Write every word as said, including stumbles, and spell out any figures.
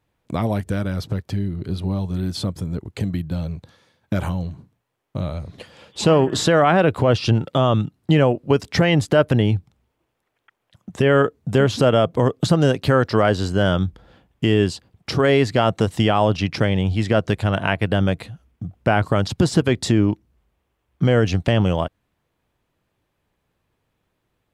I like that aspect too, as well, that it's something that can be done at home. Uh, so, Sarah, I had a question. Um, you know, with Trey and Stephanie, their their setup, or something that characterizes them, is Trey's got the theology training. He's got the kind of academic background specific to marriage and family life.